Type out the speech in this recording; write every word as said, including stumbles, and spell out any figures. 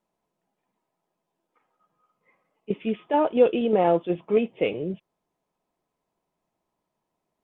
If you start your emails with greetings